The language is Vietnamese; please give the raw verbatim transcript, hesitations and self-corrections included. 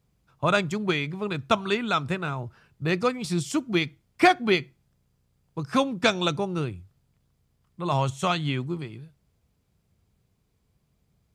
Họ đang chuẩn bị cái vấn đề tâm lý làm thế nào để có những sự xuất biệt, khác biệt và không cần là con người. Đó là họ xoa dịu quý vị đó.